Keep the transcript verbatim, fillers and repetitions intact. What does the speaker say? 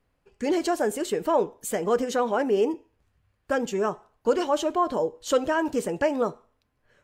捲起咗陣小旋風，成個跳上海面。跟住啊，嗰啲海水波濤瞬間結成冰咯。